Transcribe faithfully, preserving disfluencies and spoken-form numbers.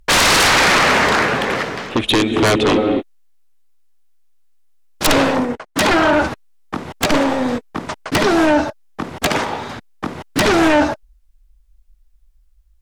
fifteen thirty.